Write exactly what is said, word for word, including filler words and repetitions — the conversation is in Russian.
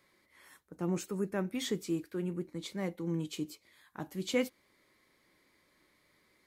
Потому что вы там пишете, и кто-нибудь начинает умничать, отвечать.